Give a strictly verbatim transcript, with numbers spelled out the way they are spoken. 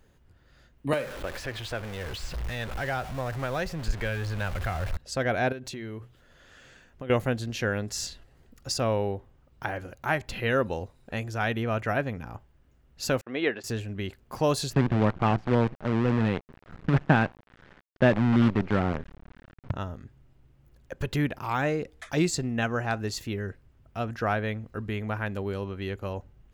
Right. Like six or seven years. And I got, like, my license is good. I just didn't have a car. So I got added to my girlfriend's insurance. So I have, I have terrible anxiety about driving now. So for me, your decision would be closest thing to work possible. Eliminate that, that need to drive. Um, but dude, I, I used to never have this fear of driving or being behind the wheel of a vehicle.